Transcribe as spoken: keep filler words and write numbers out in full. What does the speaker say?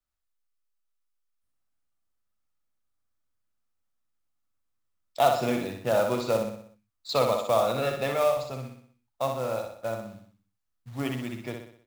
Absolutely, yeah, it was um, so much fun. And there, there are some other um, really, really good